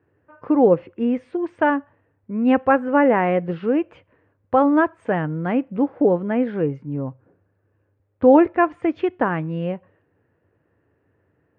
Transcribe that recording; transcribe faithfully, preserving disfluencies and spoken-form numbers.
Кровь Иисуса не позволяет жить полноценной духовной жизнью. Только в сочетании